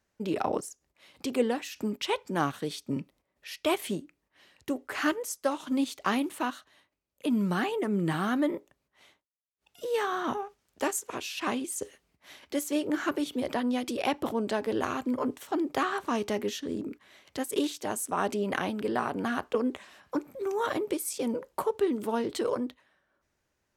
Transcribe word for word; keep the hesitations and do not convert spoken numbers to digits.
die aus? Die gelöschten Chatnachrichten. Steffi, du kannst doch nicht einfach in meinem Namen? Ja, das war scheiße. Deswegen habe ich mir dann ja die App runtergeladen und von da weitergeschrieben, dass ich das war, die ihn eingeladen hat und, und nur ein bisschen kuppeln wollte und...